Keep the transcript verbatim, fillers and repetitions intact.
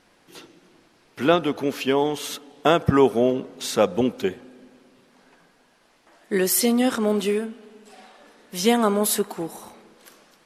Pleins de confiance, implorons sa bonté. Le Seigneur mon Dieu, viens à mon secours.